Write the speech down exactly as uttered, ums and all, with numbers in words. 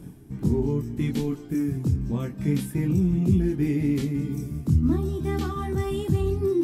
ஓட்டி போட்டு வாழ்க்கை செல்லுதே மனித வாழ்வை